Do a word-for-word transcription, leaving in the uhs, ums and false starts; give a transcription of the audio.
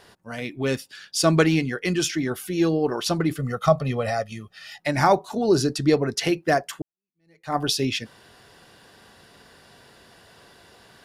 right? With somebody in your industry or field or somebody from your company, what have you. And how cool is it to be able to take that twenty minute conversation